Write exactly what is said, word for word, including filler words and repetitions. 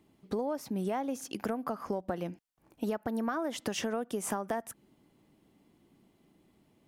Пло смеялись и громко хлопали. Я понимала, что широкий солдатский